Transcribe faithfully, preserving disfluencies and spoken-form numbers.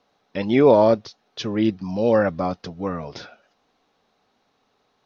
And you ought to read more about the world.